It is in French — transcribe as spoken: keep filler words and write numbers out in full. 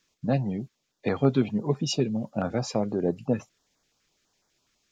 Nanyue est redevenu officiellement un vassal de la dynastie.